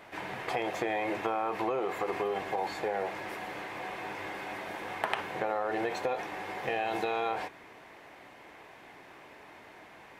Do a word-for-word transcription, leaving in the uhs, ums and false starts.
painting the blue for the blue impulse here. Got it already mixed up, and uh,